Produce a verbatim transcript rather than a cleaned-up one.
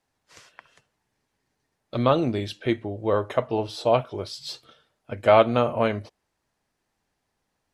Among these people were a couple of cyclists, a gardener I employed